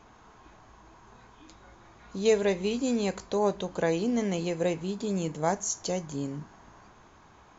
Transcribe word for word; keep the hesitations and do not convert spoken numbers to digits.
евровидение кто от украины на евровидении двадцать один